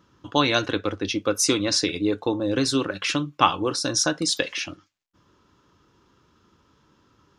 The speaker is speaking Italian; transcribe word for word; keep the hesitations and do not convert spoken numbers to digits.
Poi altre partecipazioni a serie come Resurrection, Powers and Satisfaction.